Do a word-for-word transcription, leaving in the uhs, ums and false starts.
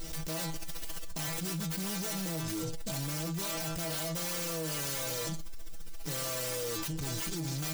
Então, aqui de crise é média. A média, a parada é... é tipo,